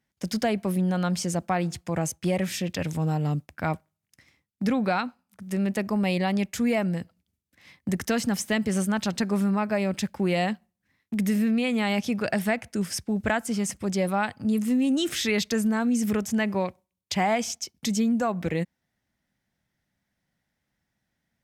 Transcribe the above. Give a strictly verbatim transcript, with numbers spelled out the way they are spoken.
to tutaj powinna nam się zapalić po raz pierwszy czerwona lampka. Druga, gdy my tego maila nie czujemy. Gdy ktoś na wstępie zaznacza, czego wymaga i oczekuje, gdy wymienia, jakiego efektu współpracy się spodziewa, nie wymieniwszy jeszcze z nami zwrotnego cześć czy dzień dobry.